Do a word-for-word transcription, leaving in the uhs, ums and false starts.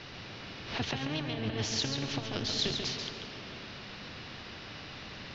Her family may soon follow suit.